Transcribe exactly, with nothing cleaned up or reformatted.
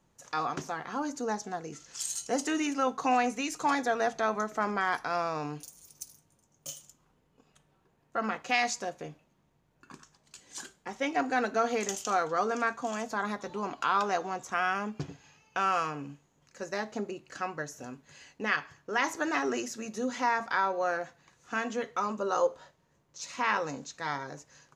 Oh, I'm sorry. I always do last but not least. Let's do these little coins. These coins are left over from my um from my cash stuffing. I think I'm gonna go ahead and start rolling my coins so I don't have to do them all at one time. Um, because that can be cumbersome. Now, last but not least, we do have our one hundred envelope challenge, guys.